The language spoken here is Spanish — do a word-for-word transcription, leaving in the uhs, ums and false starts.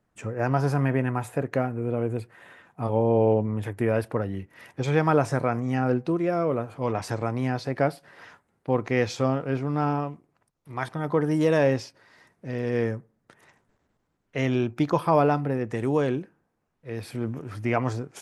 Además, esa me viene más cerca, entonces a veces hago mis actividades por allí. Eso se llama la Serranía del Turia o las, o las Serranías Secas, porque son, es una, más que una cordillera, es eh, el pico Jabalambre de Teruel, es, digamos,